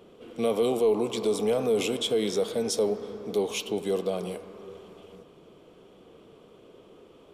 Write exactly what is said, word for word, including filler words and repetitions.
nawoływał ludzi do zmiany życia i zachęcał do chrztu w Jordanie.